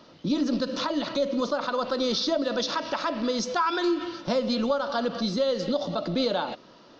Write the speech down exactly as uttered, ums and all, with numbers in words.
يلزم تتحل حكايه المصالحه الوطنيه الشامله باش حتى حد ما يستعمل هذه الورقه لابتزاز نخبه كبيره.